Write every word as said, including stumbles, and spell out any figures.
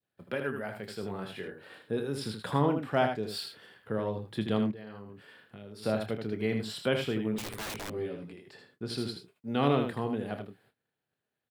better graphics than last year. This is common practice, Carl, to dumb down uh, this aspect of the game, especially when it's right out of the gate. This is not uncommon to happen